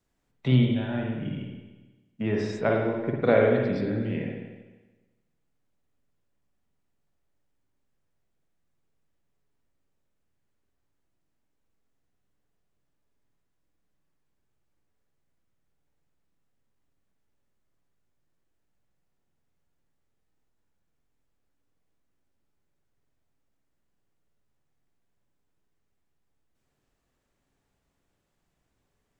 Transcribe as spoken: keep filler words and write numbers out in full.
Sí, nada, y, y es algo que trae beneficios en mi vida.